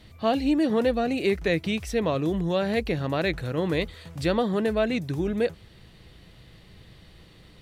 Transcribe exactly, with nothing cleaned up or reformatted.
हाल ही में होने वाली एक तहकीक से मालूम हुआ है कि हमारे घरों में जमा होने वाली धूल में